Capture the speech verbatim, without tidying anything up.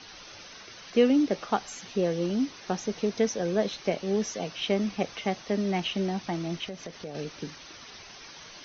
During the court's hearing, prosecutors alleged that Wu's action had threatened national financial security.